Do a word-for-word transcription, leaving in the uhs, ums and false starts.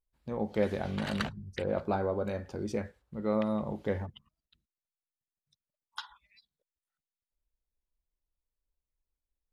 Nếu ok thì anh anh sẽ apply qua bên em thử xem nó có ok không.